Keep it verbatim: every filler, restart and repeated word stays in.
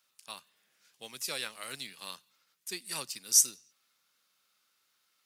啊，我们教养儿女哈，最要紧的是